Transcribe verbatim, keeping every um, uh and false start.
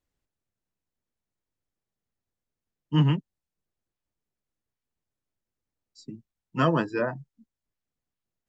Uhum, sim. Não, mas é.